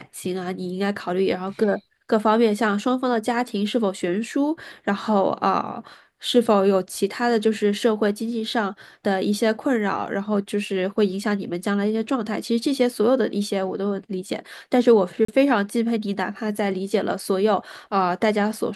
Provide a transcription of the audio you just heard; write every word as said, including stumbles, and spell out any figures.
行啊，你应该考虑，然后各各方面，像双方的家庭是否悬殊，然后啊、是否有其他的就是社会经济上的一些困扰，然后就是会影响你们将来一些状态。其实这些所有的一些我都理解，但是我是非常敬佩你，哪怕在理解了所有啊、大家所